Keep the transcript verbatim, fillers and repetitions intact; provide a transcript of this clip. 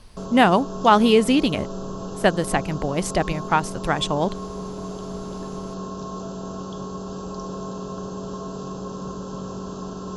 "No, while he is eating it," said the second boy, stepping across the threshold.